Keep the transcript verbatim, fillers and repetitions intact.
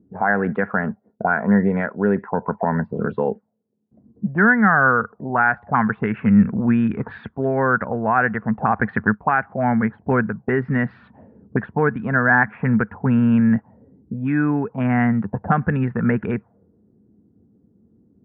entirely different, uh, and you're going to get really poor performance as a result. During our last conversation, we explored a lot of different topics of your platform. We explored the business. We explored the interaction between you and the companies that make a